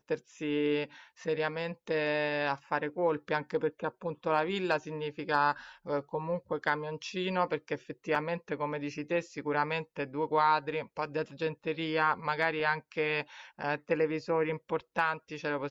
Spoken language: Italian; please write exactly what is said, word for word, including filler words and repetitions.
mettersi seriamente a fare colpi, anche perché appunto la villa significa eh, comunque camioncino, perché effettivamente, come dici te, sicuramente due quadri, un po' di argenteria, magari anche eh, televisori importanti, ce lo possiamo